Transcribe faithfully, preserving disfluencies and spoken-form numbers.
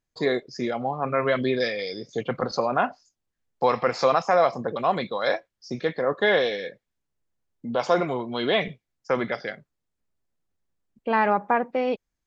si, si vamos a un Airbnb de dieciocho personas, por persona sale bastante económico, ¿eh? Así que creo que va a salir muy, muy bien esa ubicación. Claro, aparte